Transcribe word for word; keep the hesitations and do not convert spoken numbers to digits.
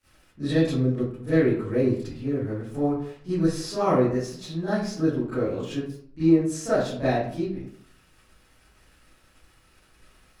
The gentleman looked very grave to hear her, for he was sorry that such a nice little girl should be in such bad keeping.